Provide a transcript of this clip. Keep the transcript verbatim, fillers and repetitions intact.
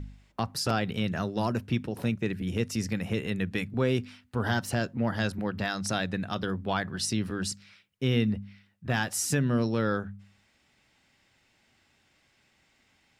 upside in. A lot of people think that if he hits, he's going to hit in a big way. Perhaps has more has more downside than other wide receivers in that similar